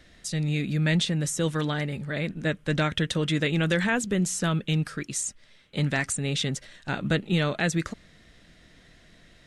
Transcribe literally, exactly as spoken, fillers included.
And you, you mentioned the silver lining, right? That the doctor told you that, you know, there has been some increase in vaccinations. Uh, but, you know, as we... Cl-